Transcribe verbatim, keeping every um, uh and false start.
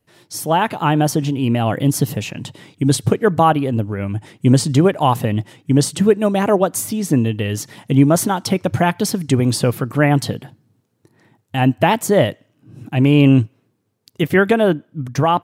Slack, iMessage, and email are insufficient. You must put your body in the room. You must do it often. You must do it no matter what season it is, and you must not take the practice of doing so for granted. And that's it. I mean, if you're going to drop